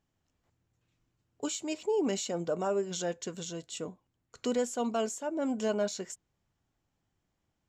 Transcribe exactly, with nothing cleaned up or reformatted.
Uśmiechnijmy się do małych rzeczy w życiu, które są balsamem dla naszych serc.